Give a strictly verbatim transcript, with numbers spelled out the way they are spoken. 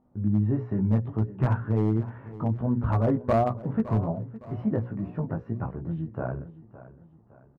Stabiliser ses mètres carrés. Quand on ne travaille pas, on fait comment? Et si la solution passait par le digital?